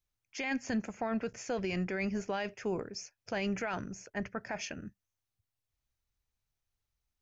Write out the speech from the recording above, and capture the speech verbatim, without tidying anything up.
Jansen performed with Sylvian during his live tours, playing drums and percussion.